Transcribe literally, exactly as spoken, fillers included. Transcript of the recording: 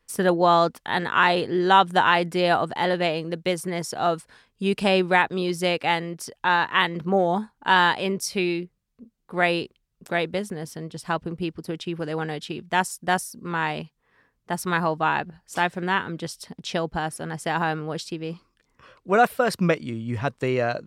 to the world. And I love the idea of elevating the business of U K rap music and uh, and more uh, into great great business and just helping people to achieve what they want to achieve. That's that's my that's my whole vibe. Aside from that, I'm just a chill person. I sit at home and watch T V. When I first met you, you had the uh,